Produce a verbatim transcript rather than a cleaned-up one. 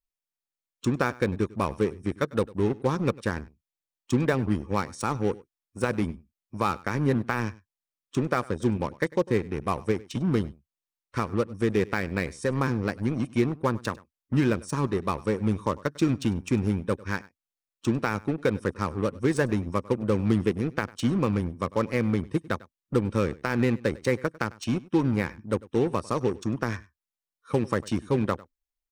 Chúng ta cần được bảo vệ vì các độc tố quá ngập tràn. Chúng đang hủy hoại xã hội, gia đình và cá nhân ta. Chúng ta phải dùng mọi cách có thể để bảo vệ chính mình. Thảo luận về đề tài này sẽ mang lại những ý kiến quan trọng như làm sao để bảo vệ mình khỏi các chương trình truyền hình độc hại. Chúng ta cũng cần phải thảo luận với gia đình và cộng đồng mình về những tạp chí mà mình và con em mình thích đọc. Đồng thời ta nên tẩy chay các tạp chí tuôn nhả độc tố vào xã hội chúng ta. Không phải chỉ không đọc,